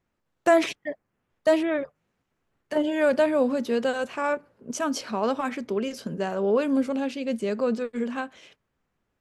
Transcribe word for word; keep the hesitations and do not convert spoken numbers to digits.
但是，但是，但是，但是，我会觉得它像桥的话是独立存在的。我为什么说它是一个结构？就是它